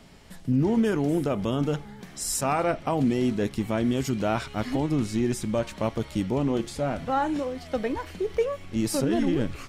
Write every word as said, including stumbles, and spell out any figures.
número um da banda, Sara Almeida, que vai me ajudar a conduzir esse bate-papo aqui. Boa noite, Sara. Boa noite, tô bem na fita, hein? Isso aí.